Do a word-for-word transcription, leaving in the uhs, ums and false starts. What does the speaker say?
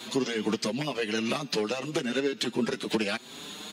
வாக்குறுதியை கொடுத்தோமோ அவைகள் எல்லாம் தொடர்ந்து நிறைவேற்றிக் கொண்டிருக்கக்கூடிய